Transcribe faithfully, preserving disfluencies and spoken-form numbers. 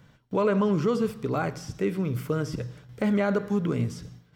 O alemão Joseph Pilates teve uma infância permeada por doença.